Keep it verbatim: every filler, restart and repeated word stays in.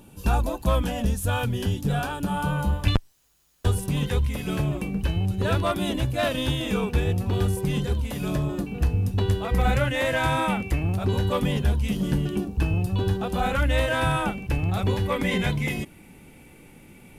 nakukominisa mijana moskijo kilo jambo mini keri obet moskijo kilo aparonera akukomina kinyi aparonera akukomina kinyi